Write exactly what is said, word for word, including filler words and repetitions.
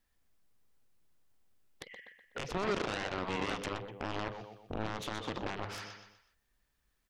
Es muy raro, diría yo. Bueno, no somos hermanos.